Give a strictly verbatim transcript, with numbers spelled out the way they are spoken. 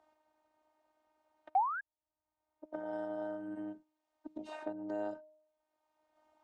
Ähm, ich finde...